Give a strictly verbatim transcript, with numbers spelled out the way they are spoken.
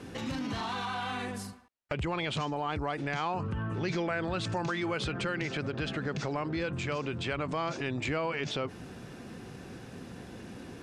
Joining us on the line right now, legal analyst, former U S Attorney to the District of Columbia, Joe diGenova. And Joe, it's a